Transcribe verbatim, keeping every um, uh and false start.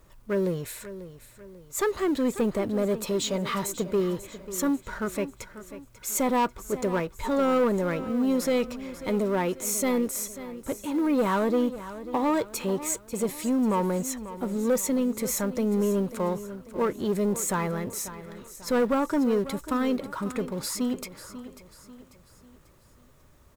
Relief. Sometimes we think that meditation has to be some perfect setup with the right pillow and the right music and the right sense, but in reality, all it takes is a few moments of listening to something meaningful or even silence. So I welcome you to find a comfortable seat